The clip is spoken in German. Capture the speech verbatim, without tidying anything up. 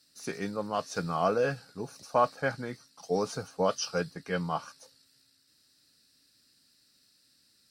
Die internationale Luftfahrttechnik große Fortschritte gemacht.